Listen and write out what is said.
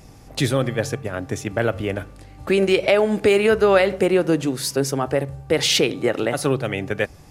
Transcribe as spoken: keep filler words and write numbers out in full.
Ci sono diverse piante, sì, bella piena. Quindi è un periodo, è il periodo giusto, insomma, per, per sceglierle. Assolutamente.